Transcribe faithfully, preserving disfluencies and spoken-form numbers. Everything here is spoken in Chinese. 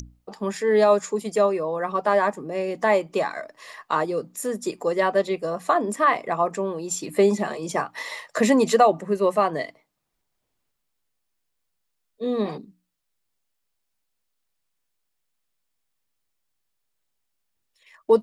同事要出去郊游，然后大家准备带点儿啊，有自己国家的这个饭菜，然后中午一起分享一下。可是你知道我不会做饭的。嗯，我